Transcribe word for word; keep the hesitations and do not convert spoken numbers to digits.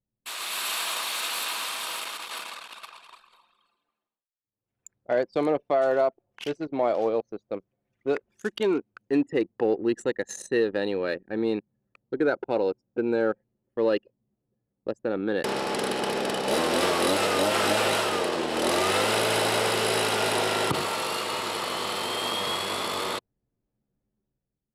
Alright, so I'm going to fire it up. This is my oil system. The freaking intake bolt leaks like a sieve anyway. I mean, look at that puddle. It's been there for like less than a minute.